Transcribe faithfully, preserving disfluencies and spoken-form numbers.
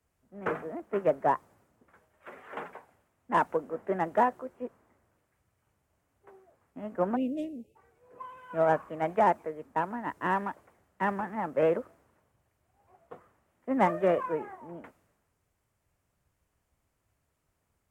Nih, tiyaga. Napag ko tinagako si. Eh, kumainin. Yung kinadyato, tama na, ama, ama na, pero. Sinandiyan ko,